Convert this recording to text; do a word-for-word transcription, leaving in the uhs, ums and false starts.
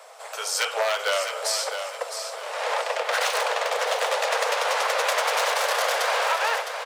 The zip line down.